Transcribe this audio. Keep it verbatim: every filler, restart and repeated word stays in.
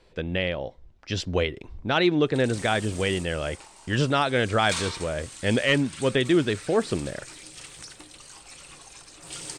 the nail, just waiting. Not even looking at his guy, just waiting there like, you're just not going to drive this way. And and what they do is they force him there.